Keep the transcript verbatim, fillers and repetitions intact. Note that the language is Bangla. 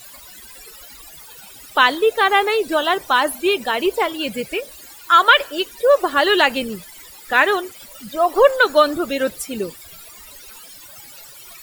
পাল্লিকারানাই জলার পাশ দিয়ে গাড়ি চালিয়ে যেতে আমার একটুও ভালো লাগেনি, কারণ জঘন্য গন্ধ বেরোচ্ছিল।